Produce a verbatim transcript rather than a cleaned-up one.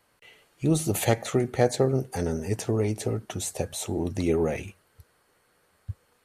Use the factory pattern and an iterator to step through the array.